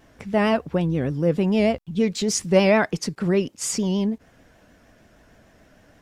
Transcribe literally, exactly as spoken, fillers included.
that when you're living it, you're just there. It's a great scene.